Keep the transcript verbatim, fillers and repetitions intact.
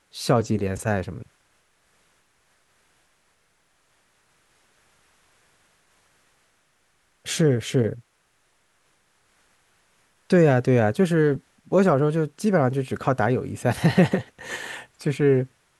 校际联赛什么的。是是，对呀对呀，就是我小时候就基本上就只靠打友谊赛，就是